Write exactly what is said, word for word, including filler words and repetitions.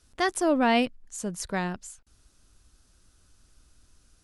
"That's all right," said Scraps.